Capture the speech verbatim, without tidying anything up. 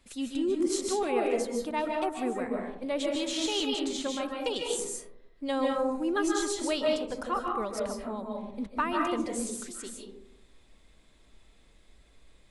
If you do, the story of this will get out everywhere, and I shall be ashamed to show my face. No, we must just wait until the Clock Girls come home, and bind them to secrecy.